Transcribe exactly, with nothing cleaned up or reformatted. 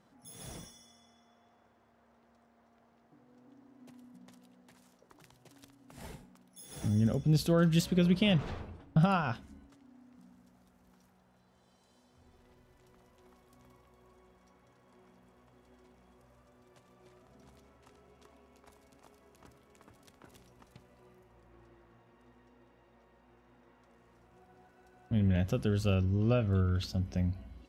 I'm gonna open this door just because we can. Haha. Wait a minute, I thought there was a lever or something.